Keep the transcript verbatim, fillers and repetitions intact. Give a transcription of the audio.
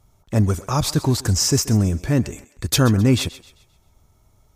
And with obstacles consistently impending, determination